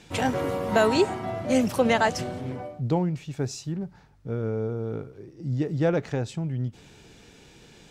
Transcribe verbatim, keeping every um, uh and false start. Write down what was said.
Bah oui, il y a une première atout. Dans Une fille facile, il euh, y, y a la création d'une